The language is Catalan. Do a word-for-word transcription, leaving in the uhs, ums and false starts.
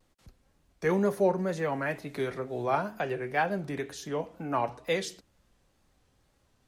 Té una forma geomètrica irregular allargada en direcció nord-est.